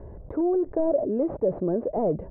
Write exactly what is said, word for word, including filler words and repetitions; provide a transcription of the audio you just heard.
ٹھوٗل کر لسٹس منٛز ایڈ